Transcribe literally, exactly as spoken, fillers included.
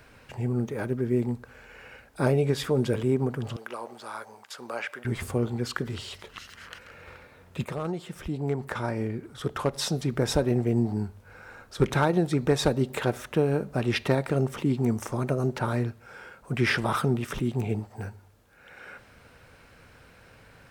Himmel und Erde bewegen, einiges für unser Leben und unseren Glauben sagen, zum Beispiel durch folgendes Gedicht. Die Kraniche fliegen im Keil, so trotzen sie besser den Winden, so teilen sie besser die Kräfte, weil die Stärkeren fliegen im vorderen Teil und die Schwachen, die fliegen hinten.